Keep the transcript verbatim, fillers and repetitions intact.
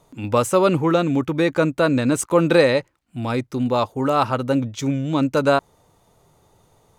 ಬಸವನ್ ಹುಳನ್ ಮುಟ್ಬೇಕಂತ ನೆನಸ್ಕೊಂಡ್ರೇ ಮೈತುಂಬಾ ಹುಳಾ ಹರ್ದಂಗ್ ಜುಂ ಅಂತದ.